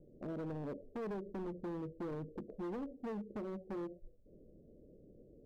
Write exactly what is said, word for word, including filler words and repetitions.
automatic photo finishing machines to correctly process